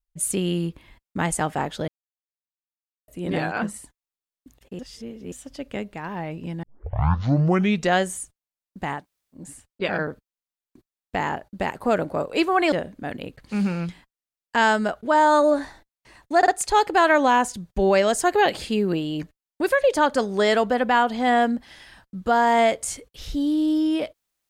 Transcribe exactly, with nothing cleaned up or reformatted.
see myself actually, you know, yeah. he's, he's such a good guy, you know, even when he does bad things, yeah, or bad, bad, quote unquote, even when he Monique. Mm-hmm. Um, well, let's talk about our last boy. Let's talk about Huey. We've already talked a little bit about him, but he